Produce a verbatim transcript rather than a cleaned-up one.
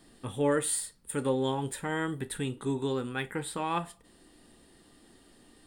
a horse for the long term between Google and Microsoft.